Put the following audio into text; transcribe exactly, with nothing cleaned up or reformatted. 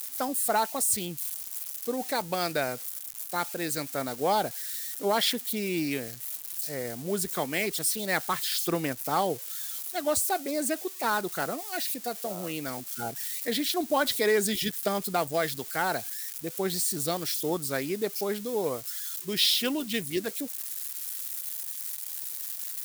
tão fraco assim. Pro que a banda tá apresentando agora, eu acho que é, musicalmente, assim, né, a parte instrumental, o negócio tá bem executado, cara. Eu não acho que tá tão ruim, não, cara. E a gente não pode querer exigir tanto da voz do cara depois desses anos todos aí, depois do, do estilo de vida que o